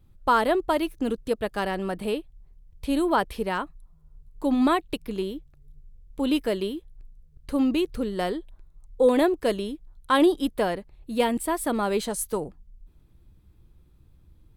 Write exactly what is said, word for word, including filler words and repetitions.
पारंपरिक नृत्यप्रकारांमध्ये थिरुवाथिरा, कुम्माट्टिकली, पुलिकली, थुंबी थुल्लल, ओणम कली आणि इतर यांचा समावेश असतो.